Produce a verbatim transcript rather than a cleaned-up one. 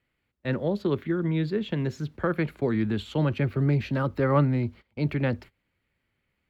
And also, if you're a musician, this is perfect for you. There's so much information out there on the internet